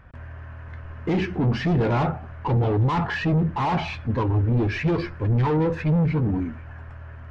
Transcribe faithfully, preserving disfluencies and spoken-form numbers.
És considerat com el màxim as de l'aviació espanyola fins avui.